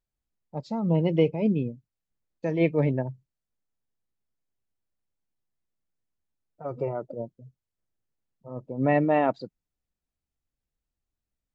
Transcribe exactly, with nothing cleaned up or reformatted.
अच्छा, मैंने देखा ही नहीं है। चलिए कोई ना। Okay okay okay. ओके, मैं मैं आपसे